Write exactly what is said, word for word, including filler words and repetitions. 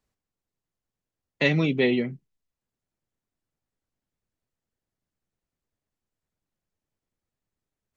Es muy bello.